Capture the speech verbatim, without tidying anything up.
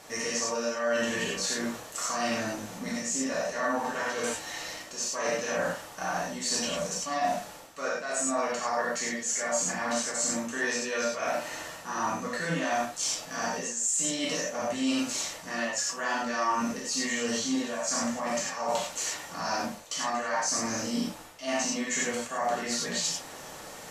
The case although there are individuals who claim, and we can see that they are more productive despite their uh, usage of this plant. But that's another topic to discuss, and I have discussed in previous videos, but um, vicuña uh, is a seed, a bean, and it's ground down. It's usually heated at some point to help uh, counteract some of the anti-nutritive properties which